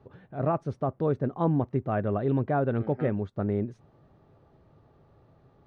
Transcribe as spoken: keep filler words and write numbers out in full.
ratsastaa toisten ammattitaidolla ilman käytännön kokemusta, niin